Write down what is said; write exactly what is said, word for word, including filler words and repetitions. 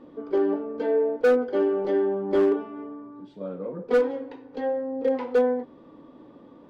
Slide it over.